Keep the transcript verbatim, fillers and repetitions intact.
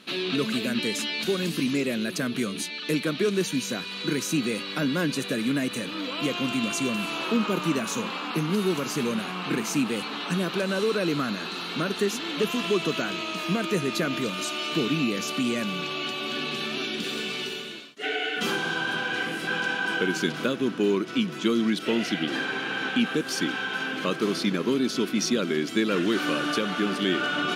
Los gigantes ponen primera en la Champions. El campeón de Suiza recibe al Manchester United. Y a continuación, un partidazo. El nuevo Barcelona recibe a la aplanadora alemana. Martes de fútbol total. Martes de Champions por E S P N. Presentado por Enjoy Responsibly y Pepsi, patrocinadores oficiales de la UEFA Champions League.